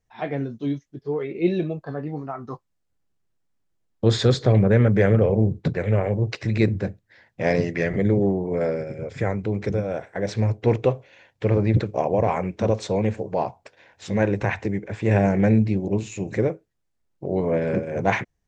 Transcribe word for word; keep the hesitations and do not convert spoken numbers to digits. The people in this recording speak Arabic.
حاجه للضيوف بتوعي، ايه اللي ممكن اجيبه من عندهم؟ بص يا اسطى، هما دايما بيعملوا عروض بيعملوا عروض كتير جدا. يعني بيعملوا آه، في عندهم كده حاجة اسمها التورتة. التورتة دي بتبقى عبارة عن ثلاث صواني فوق بعض. الصينية اللي تحت بيبقى فيها مندي ورز وكده ولحم